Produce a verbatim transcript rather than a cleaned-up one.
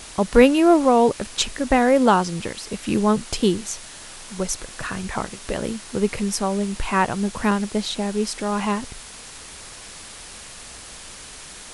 I'll bring you a roll of chickerberry lozenges if you won't tease," whispered kind-hearted Billy, with a consoling pat on the crown of the shabby straw hat.